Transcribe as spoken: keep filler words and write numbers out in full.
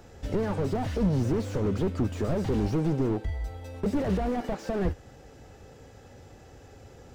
et un regard aiguisé sur l'objet culturel qu'est le jeu vidéo. Et puis la dernière personne à